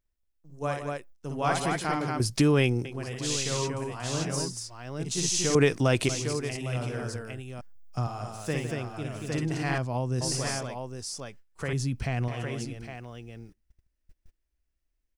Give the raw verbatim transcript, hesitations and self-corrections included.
what, what the Watchmen comic was doing when it showed violence. violence. It just showed it like it showed it like any other, any other uh, thing. thing. You know, it didn't have all this, have all this like crazy paneling, crazy and, paneling, and